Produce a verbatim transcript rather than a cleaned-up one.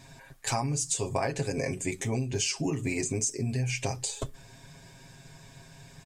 kam es zur weiteren Entwicklung des Schulwesens in der Stadt.